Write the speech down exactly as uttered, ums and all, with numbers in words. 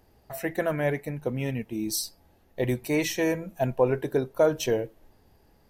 African American communities, education and political culture